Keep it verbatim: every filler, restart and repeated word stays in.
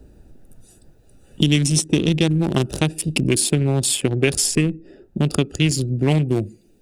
Il existait également un trafic de semences sur Bersée, entreprise Blondeau.